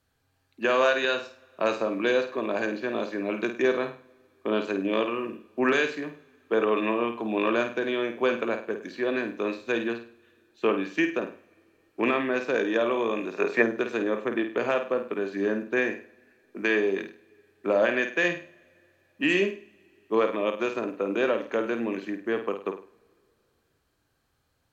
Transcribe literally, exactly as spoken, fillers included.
ya varias asambleas con la Agencia Nacional de Tierra, con el señor Pulesio, pero no, como no le han tenido en cuenta las peticiones, entonces ellos solicitan una mesa de diálogo donde se siente el señor Felipe Jarpa, el presidente de la A N T, y gobernador de Santander, alcalde del municipio de Puerto